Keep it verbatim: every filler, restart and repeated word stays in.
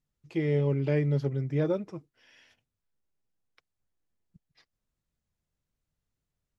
que online no se aprendía tanto.